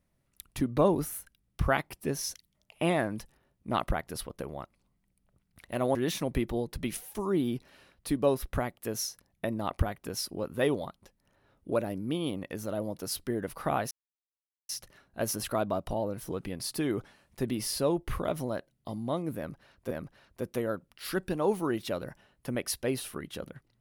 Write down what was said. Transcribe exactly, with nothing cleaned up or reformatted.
to both practice and not practice what they want. And I want traditional people to be free to both practice and not practice what they want. What I mean is that I want the Spirit of Christ, as described by Paul in Philippians two, to be so prevalent among them, them that they are tripping over each other to make space for each other.